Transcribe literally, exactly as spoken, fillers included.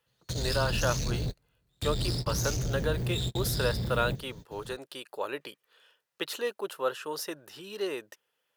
निराशा हुई क्योंकि बसंत नगर के उस रेस्तरां की भोजन की क्वालिटी पिछले कुछ वर्षों से धीरे